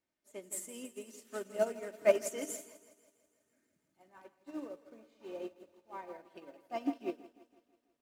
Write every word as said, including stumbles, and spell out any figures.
and see these familiar faces. And I do appreciate the choir here. Thank you.